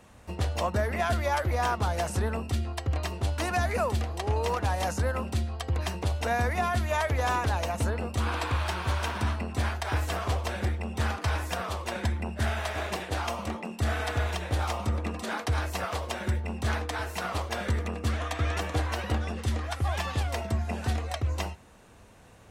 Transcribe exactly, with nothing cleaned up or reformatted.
Oh, very, very, very, my yasrino. Be very, oh, na yasrino. Very, very, very, na yasrino.